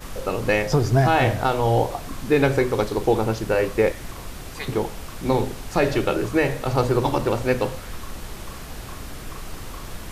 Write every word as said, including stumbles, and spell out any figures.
だったので、そうですね、はい、あの連絡先とかちょっと交換させていただいて、選挙の最中からですね、賛成と頑張ってますねと